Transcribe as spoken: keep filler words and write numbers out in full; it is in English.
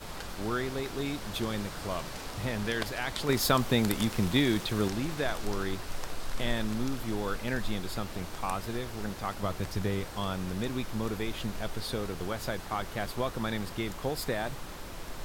worry lately, join the club. And there's actually something that you can do to relieve that worry and move your energy into something positive. We're going to talk about that today on the midweek motivation episode of the Westside Podcast. Welcome, my name is Gabe Kolstad.